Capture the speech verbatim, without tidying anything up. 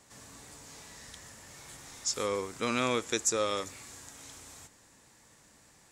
So don't know if it's uh